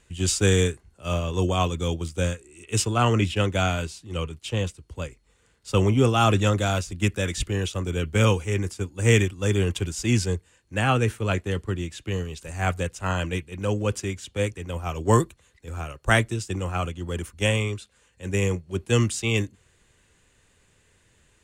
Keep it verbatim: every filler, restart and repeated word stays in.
you just said uh, a little while ago was that it's allowing these young guys, you know, the chance to play. So when you allow the young guys to get that experience under their belt heading into headed later into the season, now they feel like they're pretty experienced. They have that time. They, they know what to expect. They know how to work. They know how to practice. They know how to get ready for games. And then with them seeing